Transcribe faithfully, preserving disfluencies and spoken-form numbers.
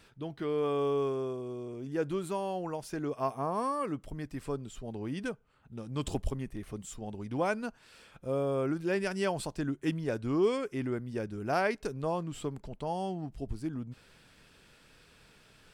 Donc, euh, il y a deux ans, on lançait le A un, le premier téléphone sous Android, notre premier téléphone sous Android One. Euh, le, l'année dernière, on sortait le M I A deux et le M I A deux Lite. Non, nous sommes contents de vous proposer le...